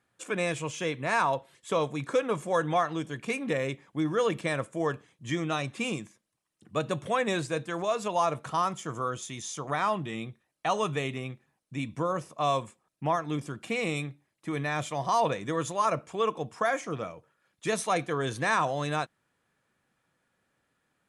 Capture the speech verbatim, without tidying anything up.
financial shape now. So if we couldn't afford Martin Luther King Day, we really can't afford June nineteenth. But the point is that there was a lot of controversy surrounding elevating the birth of Martin Luther King to a national holiday. There was a lot of political pressure, though, just like there is now, only not